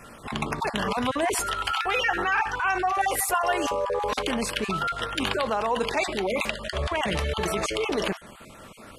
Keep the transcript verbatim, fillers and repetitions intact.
Not on the list? We are not on the list, Sully! How can this be? You filled out all the paperwork. Granted, it was extremely...